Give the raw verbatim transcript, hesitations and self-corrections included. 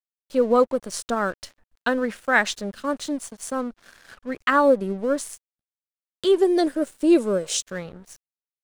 He awoke with a start, unrefreshed and conscious of some reality worse even than her feverish dreams.